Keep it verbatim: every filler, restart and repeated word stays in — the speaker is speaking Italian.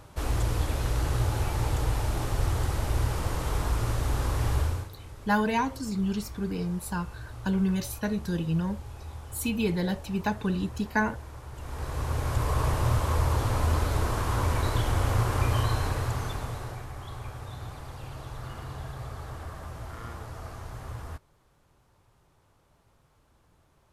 Laureatosi in giurisprudenza all'Università di Torino, si diede all'attività politica